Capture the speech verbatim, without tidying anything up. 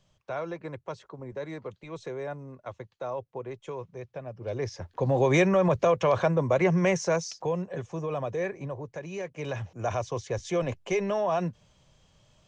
que en espacios comunitarios y deportivos se vean afectados por hechos de esta naturaleza. Como gobierno hemos estado trabajando en varias mesas con el fútbol amateur y nos gustaría que las, las asociaciones que no han